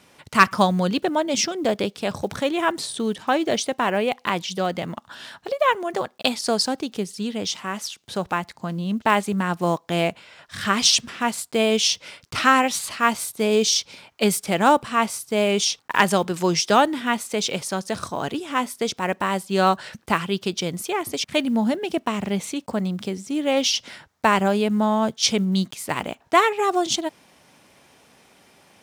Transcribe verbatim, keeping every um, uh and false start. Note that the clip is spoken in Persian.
تکاملی به ما نشون داده که خب خیلی هم سودهایی داشته برای اجداد ما. ولی در مورد اون احساساتی که زیرش هست صحبت کنیم. بعضی مواقع خشم هستش، ترس هستش، اضطراب هستش، عذاب وجدان هستش، احساس خاری هستش، برای بعضیا تحریک جنسی هستش. خیلی مهمه که بررسی کنیم که زیرش برای ما چه میگذره. در روانشناسی